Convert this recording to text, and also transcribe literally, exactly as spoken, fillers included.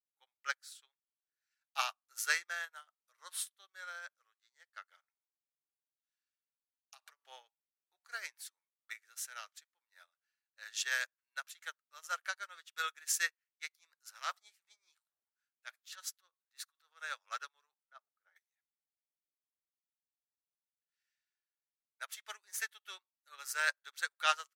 komplexu a zejména roztomilé rodině Kaganů. A pro Ukrajincům bych zase rád připomněl, že například Lazar Kaganovič byl kdysi jedním z hlavních viníků tak často diskutovaného hladomoru na Ukrajině. Na případu institutu lze dobře ukázat